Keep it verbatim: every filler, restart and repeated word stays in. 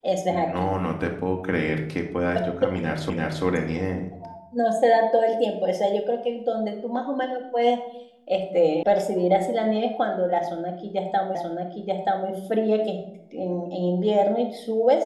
Eso es aquí. No, no te puedo creer que pueda yo caminar, so- caminar sobre nieve. No se da todo el tiempo. O sea, yo creo que donde tú más o menos puedes este, percibir así la nieve es cuando la zona aquí ya está muy, zona aquí ya está muy fría, que en, en invierno y subes